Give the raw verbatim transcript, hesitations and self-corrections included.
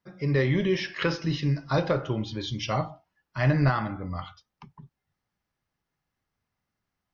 in der jüdisch-christlichen Altertumswissenschaft einen Namen gemacht.